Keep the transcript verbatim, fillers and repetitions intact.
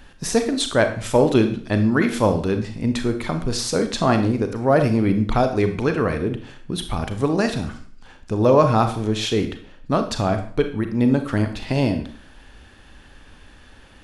The second scrap folded and refolded into a compass so tiny that the writing had been partly obliterated was part of a letter, the lower half of a sheet, not typed but written in a cramped hand.